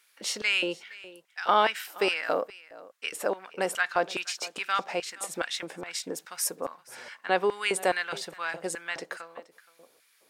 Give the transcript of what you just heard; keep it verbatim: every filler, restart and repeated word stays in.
Actually, I feel it's almost like our duty to give our patients as much information as possible. And I've always done a lot of work as a medical